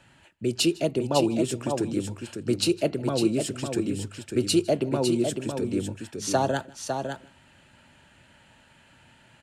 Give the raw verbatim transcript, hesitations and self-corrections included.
Bechi edema we Yesu Kristo demo. Bechi edema we Yesu Kristo demo. Bechi edema we Yesu Kristo demo. Sara, Sara.